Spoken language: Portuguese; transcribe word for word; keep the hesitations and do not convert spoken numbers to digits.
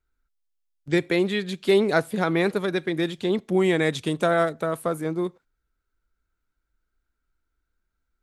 Depende de quem, a ferramenta vai depender de quem empunha, né? De quem tá, tá fazendo